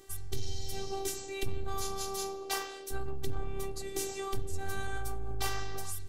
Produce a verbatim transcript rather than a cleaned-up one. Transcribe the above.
You won't be long. Come to your town.